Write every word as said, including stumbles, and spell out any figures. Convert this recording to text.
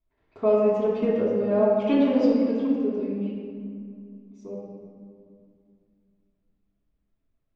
quasi therapiert. Also ja, stimmt schon, dass so viel betrachtet irgendwie. So.